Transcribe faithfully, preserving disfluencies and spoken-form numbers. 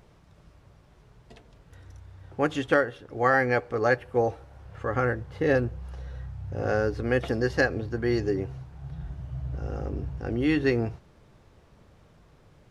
Once you start wiring up electrical for one hundred ten, uh, as I mentioned, this happens to be the um, I'm using